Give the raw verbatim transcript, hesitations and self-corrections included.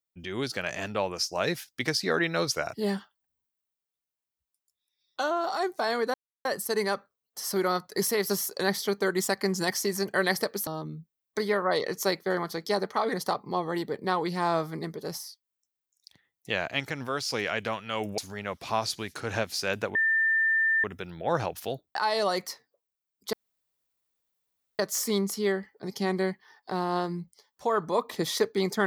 do is going to end all this life, because he already knows that. Yeah. Uh, I'm fine with that. Setting up so we don't have to, it saves us an extra thirty seconds next season or next episode. Um, but you're right. It's like very much like, yeah, they're probably going to stop him already, but now we have an impetus. Yeah. And conversely, I don't know what Reno possibly could have said that would, would have been more helpful. I liked Jet's scenes here in the Candor. Um, poor Book, his ship being turned